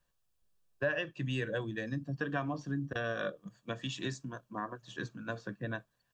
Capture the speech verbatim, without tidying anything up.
ده عيب كبير قوي، لان انت هترجع مصر انت ما فيش اسم، ما عملتش اسم لنفسك هنا.